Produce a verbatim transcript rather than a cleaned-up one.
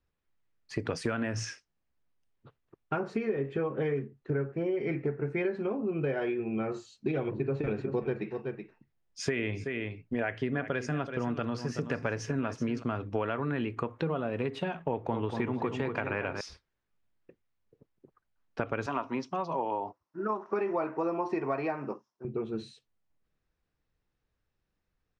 situaciones. Ah, sí, de hecho, eh, creo que el que prefieres, ¿no? Donde hay unas, digamos, situaciones hipotéticas. hipotéticas. Sí, sí. Mira, aquí me aparecen las preguntas. No sé si te aparecen las mismas. ¿Volar un helicóptero a la derecha o conducir un coche de carreras? ¿Te aparecen las mismas o...? No, pero igual podemos ir variando. Entonces,